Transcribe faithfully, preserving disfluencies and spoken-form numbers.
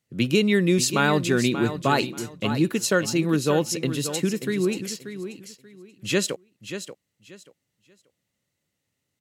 Begin your new Begin smile your new journey smile with Byte, journey with and Byte, you could start seeing results in just two to three weeks. Just, just, just.